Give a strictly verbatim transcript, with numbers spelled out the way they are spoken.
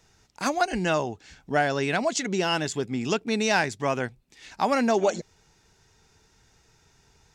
I want to know, Riley, and I want you to be honest with me. Look me in the eyes, brother. I want to know what